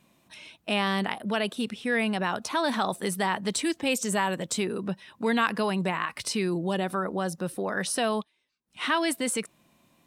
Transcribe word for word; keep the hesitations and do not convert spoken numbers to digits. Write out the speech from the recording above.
And what I keep hearing about telehealth is that the toothpaste is out of the tube. We're not going back to whatever it was before. So how is this